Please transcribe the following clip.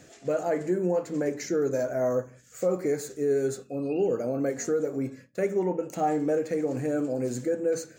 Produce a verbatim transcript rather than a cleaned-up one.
But I do want to make sure that our focus is on the Lord. I want to make sure that we take a little bit of time, meditate on Him, on His goodness,